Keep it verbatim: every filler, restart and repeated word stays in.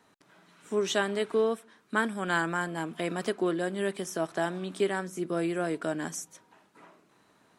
فروشنده گفت: من هنرمندم. قیمت گلدانی را که ساخته‌ام میگیرم. زیبایی رایگان است.